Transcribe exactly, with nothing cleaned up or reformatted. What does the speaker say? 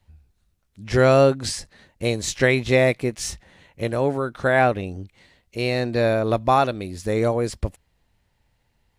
drugs and straitjackets and overcrowding and uh, lobotomies. They always